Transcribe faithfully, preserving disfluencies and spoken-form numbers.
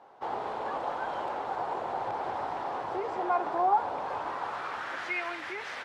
Margot? Zie je hondjes?